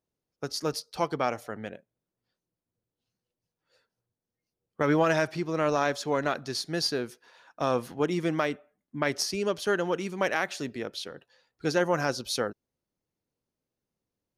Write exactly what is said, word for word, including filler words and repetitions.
Let's let's talk about it for a minute. Right? We want to have people in our lives who are not dismissive of what even might might seem absurd and what even might actually be absurd, because everyone has absurd.